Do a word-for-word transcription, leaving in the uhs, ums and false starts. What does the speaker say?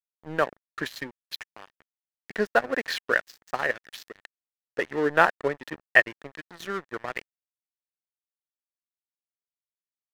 not pursue this trial, because that would express, as I understood, that you were not going to do anything to deserve your money.